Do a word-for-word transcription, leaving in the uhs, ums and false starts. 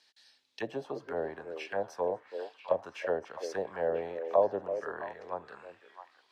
Digges was buried in the chancel of the church of Saint Mary, Aldermanbury, London.